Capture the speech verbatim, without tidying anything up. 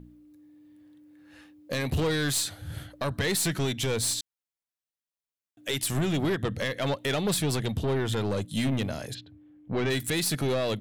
And employers are basically just, it's really weird, but it almost feels like employers are like unionized, where they basically all agree